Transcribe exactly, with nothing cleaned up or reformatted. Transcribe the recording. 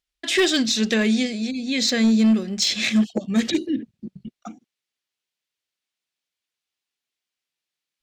确实值得一一一生一轮情，我们就